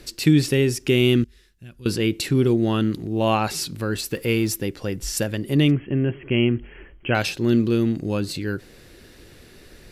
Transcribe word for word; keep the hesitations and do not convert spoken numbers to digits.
Tuesday's game, that was a two to one loss versus the A's. They played seven innings in this game. Josh Lindblom was your